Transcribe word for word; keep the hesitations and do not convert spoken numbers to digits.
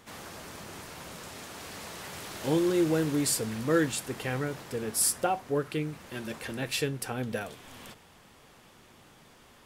Only when we submerged the camera did it stop working and the connection timed out.